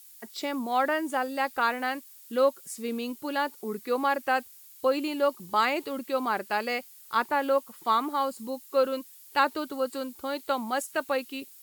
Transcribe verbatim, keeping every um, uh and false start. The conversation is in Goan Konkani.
मातशें मॉडर्न जाल्ल्या कारणान लोक स्विमींग पुलांत उडक्यो मारतात पयलीं लोक बांयत उडक्यो मारताले आतां लोक फार्म हावस बूक करून तातूंत वचून थंय तो मस्त पैकी